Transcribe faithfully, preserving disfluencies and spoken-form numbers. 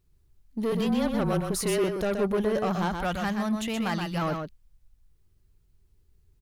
দুদিনীয়া ভ্ৰমণসূচীৰে উত্তৰ পূবলৈ অহা প্ৰধানমন্ত্ৰীয়ে মালিগাঁৱত